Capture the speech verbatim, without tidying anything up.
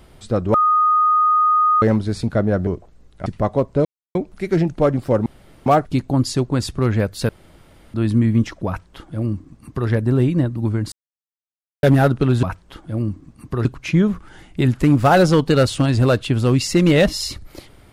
estadual, apoiamos esse encaminhamento de pacotão. O que, que a gente pode informar? O que aconteceu com esse projeto dois mil e vinte e quatro? É um projeto de lei, né, do governo encaminhado pelo executivo. É um projeto executivo. Ele tem várias alterações relativas ao I C M S.